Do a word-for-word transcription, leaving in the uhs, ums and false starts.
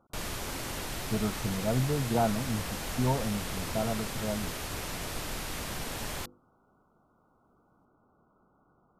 Pero el general Belgrano insistió en enfrentar a los realistas.